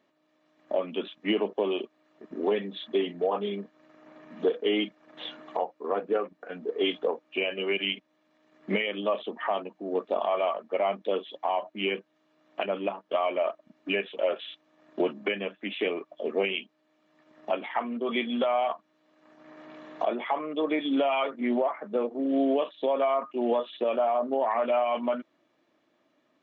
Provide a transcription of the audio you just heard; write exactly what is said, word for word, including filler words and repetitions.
on this beautiful Wednesday morning, the eighth of Rajab and the eighth of January. May Allah subhanahu wa ta'ala grant us afiyat, and Allah ta'ala bless us with beneficial rain. Alhamdulillah, Alhamdulillah wahdahu wassalatu wassalamu ala man